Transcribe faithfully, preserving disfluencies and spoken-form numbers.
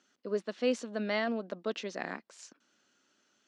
It was the face of the man with the butcher's axe.